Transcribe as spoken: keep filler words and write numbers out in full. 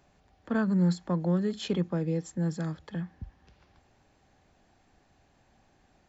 прогноз погоды череповец на завтра